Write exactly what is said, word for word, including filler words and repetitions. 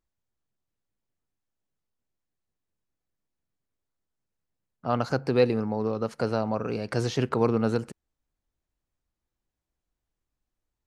اه انا خدت بالي من الموضوع ده في كذا مره، يعني كذا شركه برضو نزلت.